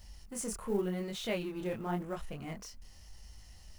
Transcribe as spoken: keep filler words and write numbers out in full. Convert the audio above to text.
This is cool and in the shade if you don't mind roughing it.